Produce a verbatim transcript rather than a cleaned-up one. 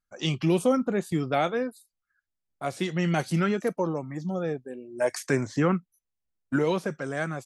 incluso entre ciudades, así, me imagino yo que por lo mismo de de la extensión, luego se pelean así